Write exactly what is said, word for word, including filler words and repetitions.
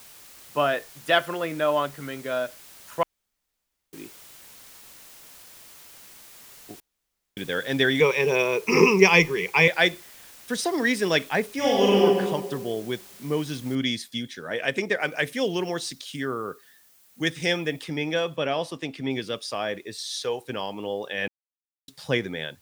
but definitely no on Kuminga. There and there you go. And uh, yeah, I agree. I, I, for some reason, like I feel a little more comfortable with Moses Moody's future. I, I think that I, I feel a little more secure with him than Kuminga, but I also think Kuminga's upside is so phenomenal and play the man.